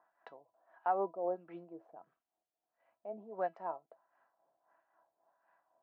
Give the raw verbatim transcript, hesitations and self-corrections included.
I will go and bring you some. And he went out.